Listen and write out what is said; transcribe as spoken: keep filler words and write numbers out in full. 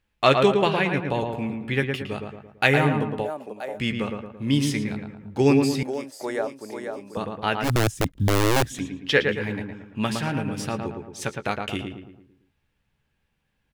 ꯑꯇꯣꯞꯄ ꯍꯥꯏꯅ ꯄꯥꯎꯈꯨꯝ ꯄꯤꯔꯛꯈꯤꯕ ꯑꯌꯥꯝꯕ ꯄꯥꯎꯈꯨꯝ ꯄꯤꯕ ꯃꯤꯁꯤꯡꯅ ꯒꯣꯟꯗꯁꯤꯡꯒꯤ ꯀꯣꯌꯥ ꯄꯨꯅꯦꯒꯨꯝꯕ ꯑꯥꯗꯤꯋꯥꯁꯤ ꯂꯝꯂꯛꯁꯤꯡ ꯆꯠꯂꯤ ꯍꯥꯏꯅ ꯃꯁꯥꯅ ꯃꯁꯥꯕꯨ ꯁꯛꯇꯥꯛꯈꯤ꯫